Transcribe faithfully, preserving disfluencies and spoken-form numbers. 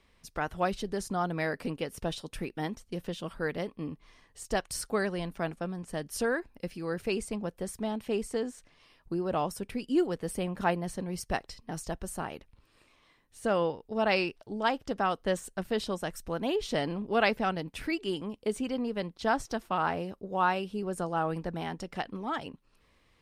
His breath, why should this non-American get special treatment? The official heard it and stepped squarely in front of him and said, "Sir, if you were facing what this man faces, we would also treat you with the same kindness and respect. Now step aside." So what I liked about this official's explanation, what I found intriguing, is he didn't even justify why he was allowing the man to cut in line.